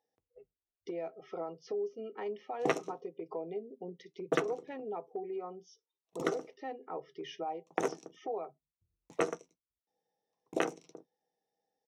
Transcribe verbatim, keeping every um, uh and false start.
Der Franzoseneinfall hatte begonnen und die Truppen Napoleons rückten auf die Schweiz vor.